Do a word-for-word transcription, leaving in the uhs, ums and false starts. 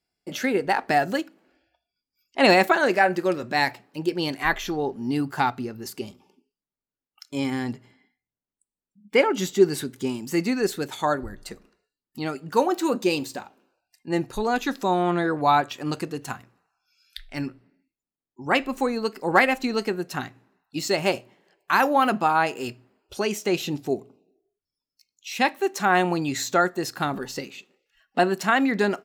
Didn't treat it that badly. Anyway, I finally got him to go to the back and get me an actual new copy of this game. And they don't just do this with games. They do this with hardware, too. You know, go into a GameStop and then pull out your phone or your watch and look at the time. And right before you look, or right after you look at the time, you say, hey, I want to buy a PlayStation four. Check the time when you start this conversation. By the time you're done